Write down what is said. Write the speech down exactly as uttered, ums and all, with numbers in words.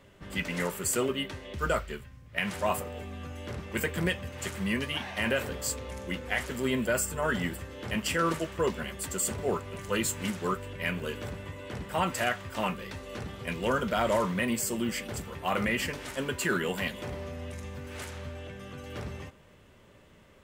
keeping your facility productive and profitable. With a commitment to community and ethics, we actively invest in our youth and charitable programs to support the place we work and live. Contact Convey and learn about our many solutions for automation and material handling.